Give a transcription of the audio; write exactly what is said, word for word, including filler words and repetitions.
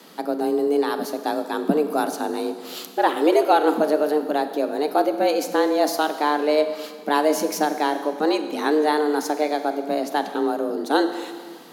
आको दैनन्दिन आवश्यकताको काम पनि गर्छ नै। तर हामीले गर्न खोजेको चाहिँ कुरा के हो भने कतिपय स्थानीय सरकारले प्रादेशिक सरकारको पनि ध्यान जान नसकेका कतिपय यस्ता ठाउँहरू हुन्छन्